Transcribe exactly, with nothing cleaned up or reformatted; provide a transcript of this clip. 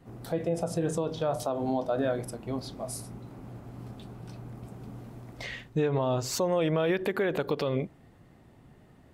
回転させる装置はサブモーターで上げ下げをします。でまあその今言ってくれたこと